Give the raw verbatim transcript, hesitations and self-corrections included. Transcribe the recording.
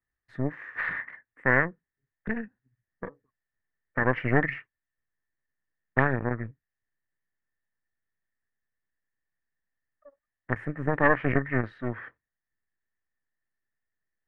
شوف، فاهم. تعرفش جورج؟ اه يا راجل. بس انت ازاي متعرفش جورج وسوف؟